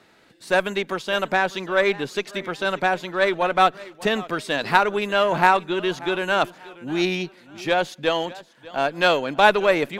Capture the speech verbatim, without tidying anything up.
seventy percent a passing grade to sixty percent a passing grade? What about ten percent? How do we know how good is good enough? We just don't uh, know. And by the way, if you